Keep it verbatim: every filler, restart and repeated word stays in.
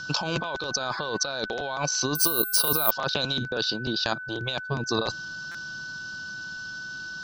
通报各站后，在国王十字车站发现另一个行李箱，里面放置了